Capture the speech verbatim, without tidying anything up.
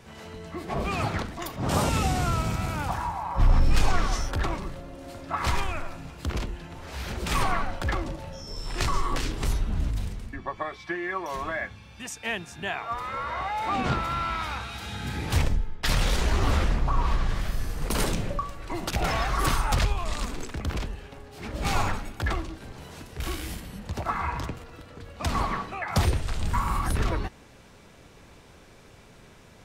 You prefer steel or lead? This ends now.